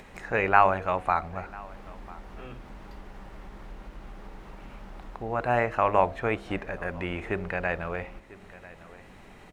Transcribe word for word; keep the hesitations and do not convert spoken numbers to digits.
เคยเล่าให้เขาฟังป่ะกูว่าถ้าให้เขาลองช่วยคิดอาจจะดีขึ้นก็ได้นะเว้ย